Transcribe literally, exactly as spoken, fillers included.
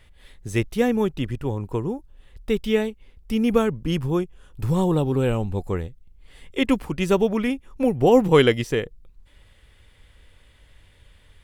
যেতিয়াই মই টিভিটো অন কৰোঁ তেতিয়াই তিনিবাৰ বিপ হৈ ধোঁৱা ওলাবলৈ আৰম্ভ কৰে। এইটো ফুটি যাব বুলি মোৰ বৰ ভয় লাগিছে।